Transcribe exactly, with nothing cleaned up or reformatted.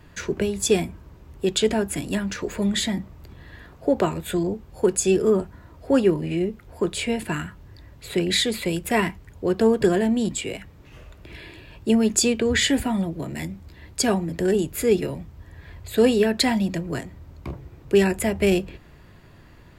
处卑贱，也知道怎样处丰盛，或饱足，或饥饿，或有余，或缺乏，随是随在，我都得了秘诀。因为基督释放了我们，叫我们得以自由，所以要站立得稳，不要再被